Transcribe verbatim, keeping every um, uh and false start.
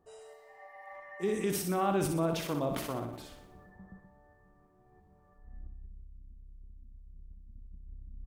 It's not as much from up front.